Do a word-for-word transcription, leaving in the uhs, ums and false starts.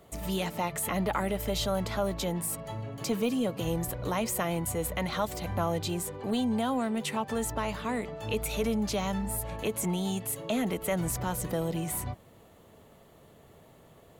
V F X and artificial intelligence, to video games, life sciences, and health technologies, we know our metropolis by heart, its hidden gems, its needs, and its endless possibilities.